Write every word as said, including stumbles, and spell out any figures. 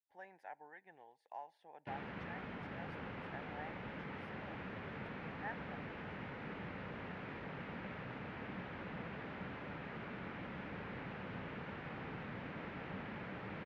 Plains Aboriginals also adopted Chinese customs and language similar to